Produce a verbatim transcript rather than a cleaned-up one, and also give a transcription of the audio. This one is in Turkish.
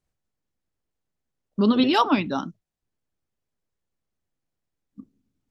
Bunu biliyor muydun?